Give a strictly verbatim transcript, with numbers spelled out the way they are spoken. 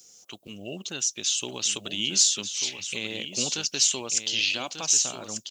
com outras pessoas sobre isso, é, com outras pessoas que já passaram